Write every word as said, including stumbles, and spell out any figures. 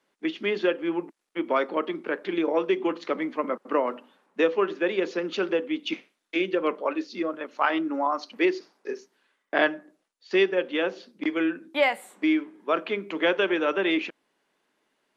which means that we would be boycotting practically all the goods coming from abroad. Therefore, it's very essential that we change our policy on a fine, nuanced basis and say that, yes, we will yes. be working together with other Asian